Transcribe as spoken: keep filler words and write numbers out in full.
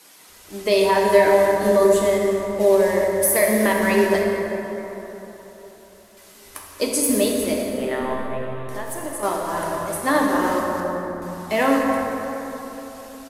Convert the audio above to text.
they have their own emotion or certain memory, but it just makes it, you know? Like, that's what it's all about. It's not about, I don't,